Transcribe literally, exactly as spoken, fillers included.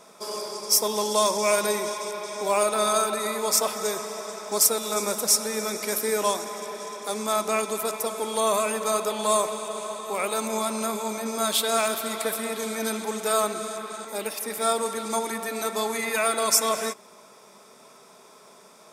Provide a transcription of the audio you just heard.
صلى الله عليه وعلى آله وصحبه وسلم تسليما كثيرا. أما بعد، فاتقوا الله عباد الله، واعلموا أنه مما شاع في كثير من البلدان الاحتفال بالمولد النبوي على صاحب